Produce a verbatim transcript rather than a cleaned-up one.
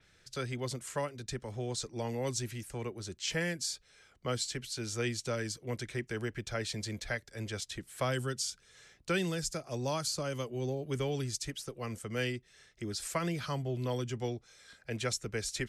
So he wasn't frightened to tip a horse at long odds if he thought it was a chance. Most tipsters these days want to keep their reputations intact and just tip favourites. Dean Lester, a lifesaver with all his tips that won for me. He was funny, humble, knowledgeable, and just the best tipster.